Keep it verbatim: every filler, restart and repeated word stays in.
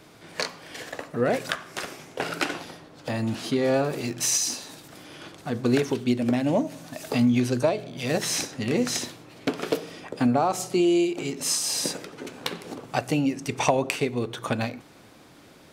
Alright, and here it's, I believe would be the manual and user guide. Yes, it is. And lastly, it's, I think it's the power cable to connect.